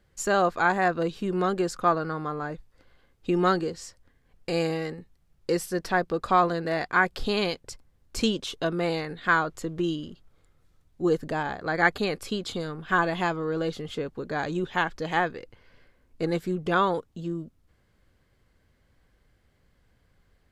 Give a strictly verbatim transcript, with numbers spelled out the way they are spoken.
self, I have a humongous calling on my life. Humongous. And it's the type of calling that I can't teach a man how to be with God. Like, I can't teach him how to have a relationship with God. You have to have it. And if you don't, you